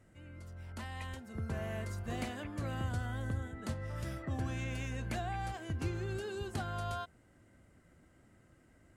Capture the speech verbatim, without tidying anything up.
And let them run with the news of